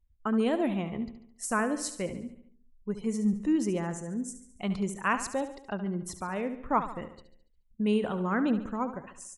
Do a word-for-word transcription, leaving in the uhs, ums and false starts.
On the other hand, Silas Finn, with his enthusiasms and his aspect of an inspired prophet, made alarming progress.